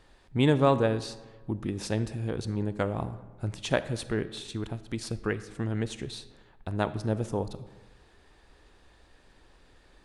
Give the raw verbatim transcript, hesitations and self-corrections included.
Mina Valdez would be the same to her as Mina Garral, and to check her spirits she would have to be separated from her mistress, and that was never thought of.